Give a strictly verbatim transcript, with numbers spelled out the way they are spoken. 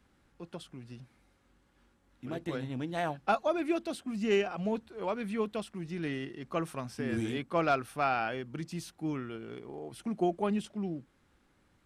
autoscludir. Imagine mais ah on vu autoscludir à on vu autoscludir l'école française, l'école Alpha, British School, school ko ko school